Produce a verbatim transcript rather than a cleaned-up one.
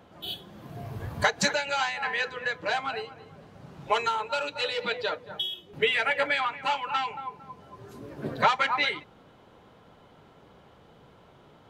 ఖచ్చితంగా ఆయన మీద ఉండే ప్రేమని మొన్న అందరూ తెలియపరిచారు. మీ వెనక మేమంతా ఉన్నాం కాబట్టి